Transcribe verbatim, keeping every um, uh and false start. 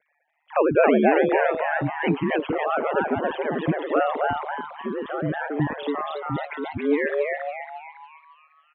Oh, it's only you and Derek. I think that's a lot of other people scripts as well. This is back next year.